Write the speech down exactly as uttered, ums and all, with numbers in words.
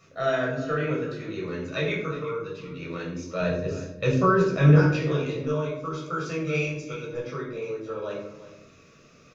Uh, starting with the two D ones. I do prefer the two D ones, but at first, I'm not generally into like first person games, but the Metroid games are like